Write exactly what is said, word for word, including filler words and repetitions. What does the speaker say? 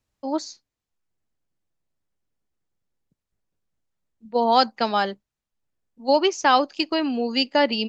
तो उस बहुत कमाल। वो भी साउथ की कोई मूवी का